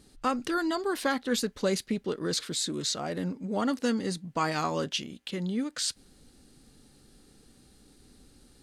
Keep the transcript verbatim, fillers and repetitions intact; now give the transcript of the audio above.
Um, there are a number of factors that place people at risk for suicide, and one of them is biology. Can you explain?